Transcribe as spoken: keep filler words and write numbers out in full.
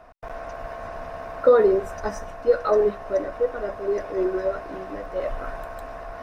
Collins asistió a una escuela preparatoria de Nueva Inglaterra.